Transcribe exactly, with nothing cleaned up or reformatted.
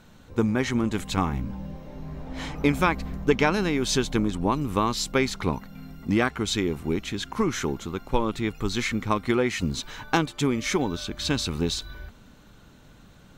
the measurement of time. In fact, the Galileo system is one vast space clock, the accuracy of which is crucial to the quality of position calculations and to ensure the success of this.